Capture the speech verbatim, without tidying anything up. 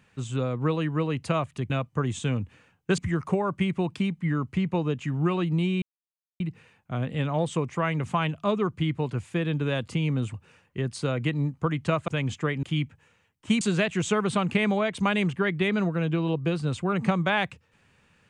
is uh, really, really tough to get up pretty soon. This your core people, keep your people that you really need, uh, and also trying to find other people to fit into that team is it's uh, getting pretty tough. Things straight and keep keeps is at your service on K M O X. My name's Greg Damon. We're going to do a little business. We're going to come back.